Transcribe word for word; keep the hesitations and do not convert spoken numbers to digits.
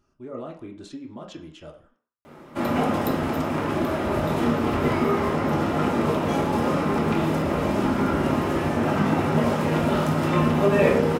we are likely to see much of each other. Oh, there.